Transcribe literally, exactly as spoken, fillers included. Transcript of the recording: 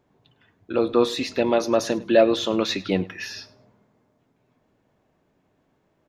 Los dos sistemas más empleados son los siguientes.